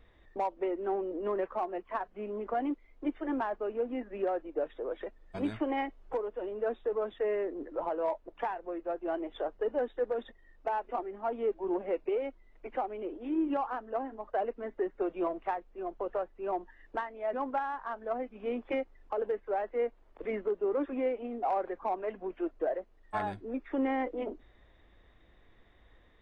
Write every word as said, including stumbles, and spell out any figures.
ما به نون, نون کامل تبدیل میکنیم میتونه مزایای زیادی داشته باشه. آره. میتونه پروتئین داشته باشه، حالا کربوهیدرات یا نشاسته داشته باشه و ویتامین های گروه ب، ویتامین ای یا املاح مختلف مثل سدیم، کلسیم، پتاسیم، منیزیم و املاح دیگه‌ای که حالا به صورت ریز و درشت روی این آرد کامل وجود داره. آره. میتونه این